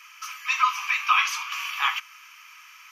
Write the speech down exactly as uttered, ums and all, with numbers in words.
Maybe it's a bit dicey.